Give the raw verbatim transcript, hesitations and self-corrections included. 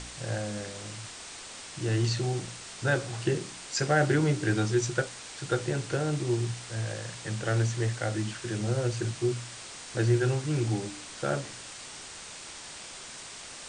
É, e é isso, né? Porque você vai abrir uma empresa, às vezes você está você tá tentando é, entrar nesse mercado aí de freelancer e tudo, mas ainda não vingou, sabe?